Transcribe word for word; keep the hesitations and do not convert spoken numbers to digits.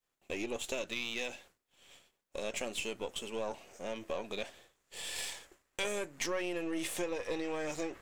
Now you lost out the uh, uh, transfer box as well, um, but I'm gonna uh, drain and refill it anyway, I think.